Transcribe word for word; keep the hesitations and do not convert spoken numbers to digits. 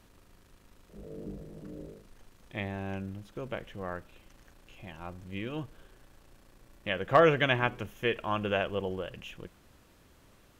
And let's go back to our cab view. Yeah, the cars are going to have to fit onto that little ledge. Which